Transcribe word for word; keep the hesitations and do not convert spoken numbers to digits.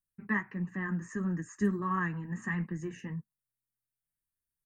back and found the cylinder still lying in the same position.